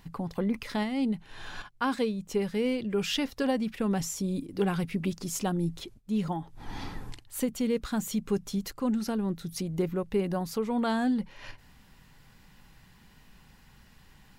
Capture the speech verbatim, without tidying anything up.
contre l'Ukraine, a réitéré le chef de la diplomatie de la République islamique d'Iran. C'étaient les principaux titres que nous allons tout de suite développer dans ce journal.